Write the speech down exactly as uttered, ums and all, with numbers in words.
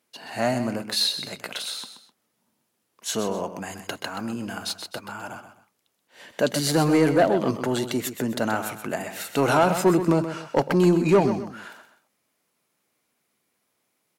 heimelijks lekkers. Zo op mijn tatami naast Tamara. Dat is dan weer wel een positief punt aan haar verblijf. Door haar voel ik me opnieuw jong.